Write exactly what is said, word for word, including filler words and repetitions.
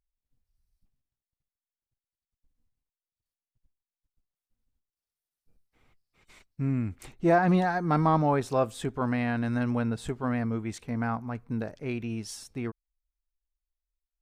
Hmm. Yeah, I mean, I, my mom always loved Superman, and then when the Superman movies came out, like in the eighties, the